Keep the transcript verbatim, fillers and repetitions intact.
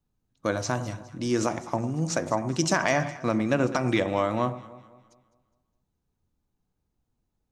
gọi là sao nhỉ, đi giải phóng giải phóng mấy cái trại á là mình đã được tăng điểm rồi đúng không?